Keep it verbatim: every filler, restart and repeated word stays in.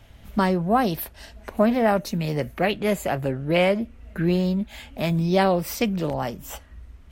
My wife pointed out to me the brightness of the red, green, and yellow signal lights.